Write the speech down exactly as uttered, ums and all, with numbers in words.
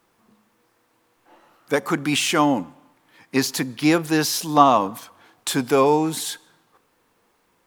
that could be shown is to give this love to those